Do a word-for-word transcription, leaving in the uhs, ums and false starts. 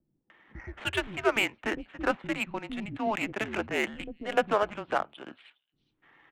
Successivamente si trasferì con i genitori e tre fratelli nella zona di Los Angeles.